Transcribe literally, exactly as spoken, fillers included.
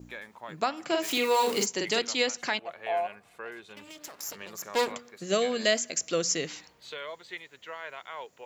getting quite bunker fuel is the dirtiest kind of ore, explode, though less explosive. So obviously you need to dry that out, but